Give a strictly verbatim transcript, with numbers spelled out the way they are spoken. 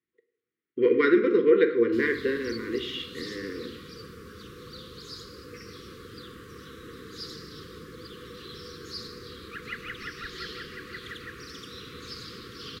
وبعدين برضه بقول لك هو اللاعب ده معلش آه